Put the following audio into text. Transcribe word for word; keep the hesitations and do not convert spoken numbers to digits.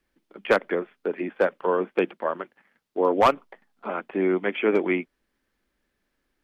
objectives that he set for the State Department were, one, uh, to make sure that we